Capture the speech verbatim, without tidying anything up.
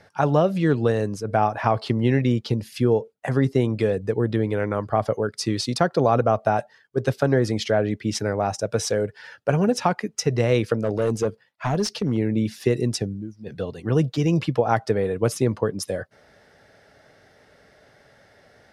I love your lens about how community can fuel everything good that we're doing in our nonprofit work too. So you talked a lot about that with the fundraising strategy piece in our last episode, but I want to talk today from the lens of how does community fit into movement building, really getting people activated? What's the importance there?